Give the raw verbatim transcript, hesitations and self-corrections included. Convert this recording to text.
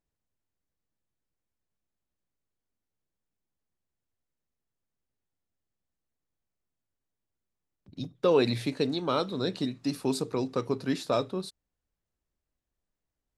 Então, ele fica animado, né? Que ele tem força pra lutar contra estátuas.